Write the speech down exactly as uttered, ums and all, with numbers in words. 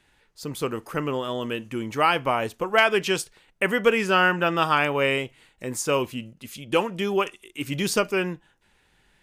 some sort of criminal element doing drive-bys, but rather just everybody's armed on the highway. And so if you if you don't do what if you do something